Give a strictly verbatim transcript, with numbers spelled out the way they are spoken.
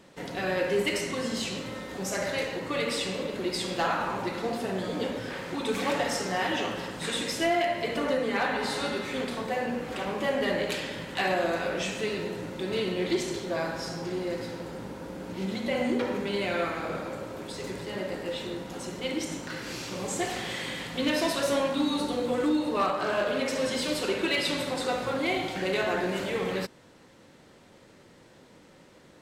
Euh, des expositions consacrées aux collections, des collections d'art, hein, des grandes familles ou de grands personnages. Ce succès est indéniable, et ce depuis une trentaine, une quarantaine d'années. Euh, je vais vous donner une liste qui va sembler être une litanie, mais euh, je sais que Pierre est attaché à cette liste. Commencer. mille neuf cent soixante-douze, donc on l'ouvre euh, une exposition sur les collections de François Ier, qui d'ailleurs a donné lieu en mille neuf cent